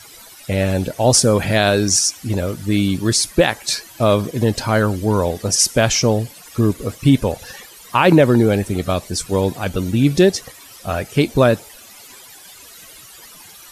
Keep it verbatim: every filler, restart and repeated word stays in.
and also has, you know, the respect of an entire world, a special group of people. I never knew anything about this world. I believed it. Uh, Kate Blanchett